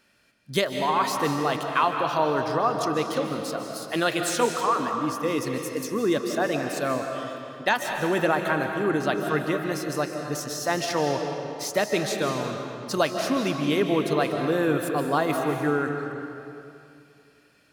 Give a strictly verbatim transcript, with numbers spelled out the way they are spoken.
get lost in like alcohol or drugs, or they kill themselves. And like, it's so common these days, and it's it's really upsetting. And so that's the way that I kind of view it, is like forgiveness is like this essential stepping stone to like truly be able to like live a life where you're